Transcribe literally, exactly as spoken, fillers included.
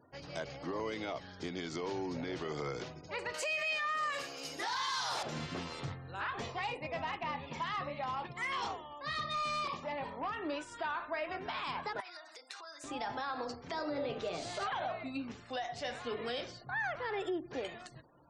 at growing up in his old neighborhood. Is the T V on? No! I'm crazy because I got five of y'all that have run me stark raving mad. Somebody left the toilet seat up. I almost fell in again. Shut up, you flat-chested wench. I gotta eat this.